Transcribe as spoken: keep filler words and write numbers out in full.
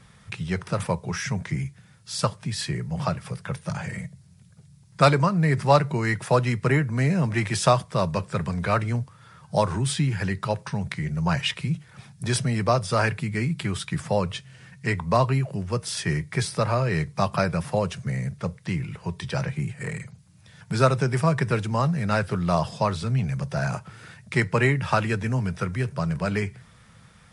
कि एकतरफा कोशिशों की सख्ती से मुखालिफत करता है। तालिबान ने इतवार को एक फौजी परेड में अमरीकी साख्ता बख्तरबंद गाड़ियों और रूसी हेलीकॉप्टरों की नुमाइश की, जिसमें यह बात जाहिर की गई कि उसकी फौज एक बागी कुव्वत से किस तरह एक बाकायदा फौज में तब्दील होती जा रही है। वजारत दिफा के तर्जुमान इनायतुल्लाह ख्वारज़मी ने बताया कि परेड हालिया दिनों में तरबियत पाने वाले